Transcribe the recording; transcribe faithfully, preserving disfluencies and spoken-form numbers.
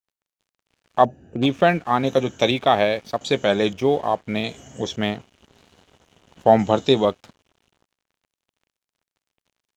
अब रिफ़ंड आने का जो तरीका है, सबसे पहले जो आपने उसमें फ़ॉर्म भरते वक़्त